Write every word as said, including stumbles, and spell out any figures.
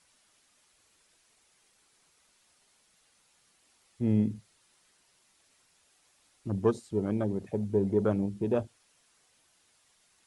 مم. بص، بما انك بتحب الجبن وكده،